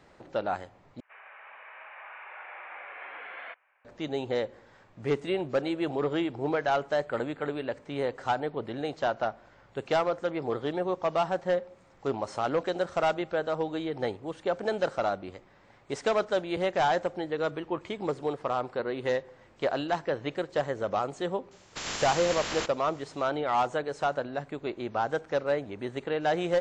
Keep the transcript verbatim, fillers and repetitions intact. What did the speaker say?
मुब्तला है, लगती नहीं है। बेहतरीन बनी हुई मुर्गी मुंह में डालता है, कड़वी कड़वी लगती है, खाने को दिल नहीं चाहता। तो क्या मतलब ये मुर्गी में कोई कबाहत है, कोई मसालों के अंदर खराबी पैदा हो गई है? नहीं, वो उसके अपने अंदर खराबी है। इसका मतलब यह है कि आयत अपनी जगह बिल्कुल ठीक मजमून फराहम कर रही है कि अल्लाह का जिक्र चाहे जबान से हो, चाहे हम अपने तमाम जिस्मानी आज़ा के साथ अल्लाह की कोई इबादत कर रहे हैं, ये भी जिक्र इलाही है।